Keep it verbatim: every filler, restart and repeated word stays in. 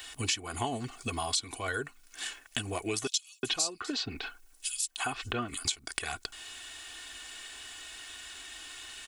When she went home, the mouse inquired, "And what was the, the child christened?" "Half done," answered the cat.